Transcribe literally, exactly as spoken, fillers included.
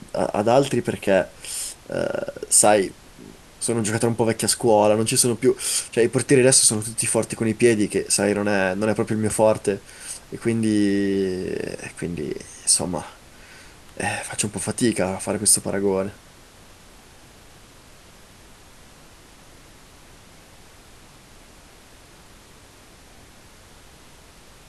a- ad altri perché, eh, sai, sono un giocatore un po' vecchia scuola, non ci sono più, cioè i portieri adesso sono tutti forti con i piedi, che sai, non è, non è proprio il mio forte, e quindi, e quindi insomma, eh, faccio un po' fatica a fare questo paragone.